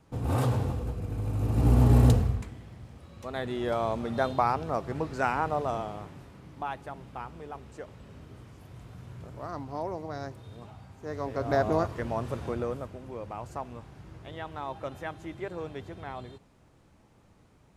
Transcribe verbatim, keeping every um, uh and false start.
Con này thì mình đang bán ở cái mức giá nó là ba trăm tám mươi lăm triệu. Quá hầm hố luôn các bạn ơi. Xe còn cực đẹp luôn á. Cái món phân khối lớn là cũng vừa báo xong rồi. Anh em nào cần xem chi tiết hơn về chiếc nào thì